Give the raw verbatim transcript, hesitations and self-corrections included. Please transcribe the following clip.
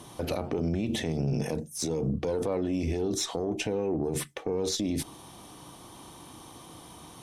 set up a meeting at the Beverly Hills Hotel with Percy